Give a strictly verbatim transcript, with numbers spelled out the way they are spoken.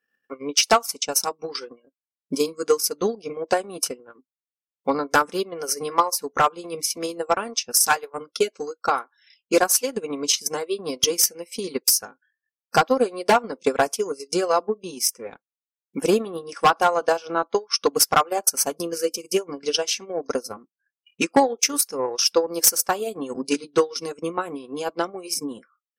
Он мечтал сейчас об ужине. День выдался долгим и утомительным. Он одновременно занимался управлением семейного ранчо Салливан Кеттл и Ка и расследованием исчезновения Джейсона Филлипса, которое недавно превратилось в дело об убийстве. Времени не хватало даже на то, чтобы справляться с одним из этих дел надлежащим образом. И Коул чувствовал, что он не в состоянии уделить должное внимание ни одному из них.